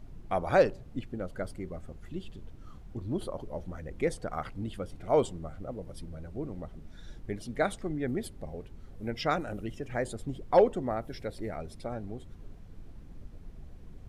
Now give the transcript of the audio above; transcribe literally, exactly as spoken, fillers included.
Aber halt, ich bin als Gastgeber verpflichtet und muss auch auf meine Gäste achten. Nicht, was sie draußen machen, aber was sie in meiner Wohnung machen. Wenn jetzt ein Gast von mir Mist baut und einen Schaden anrichtet, heißt das nicht automatisch, dass er alles zahlen muss.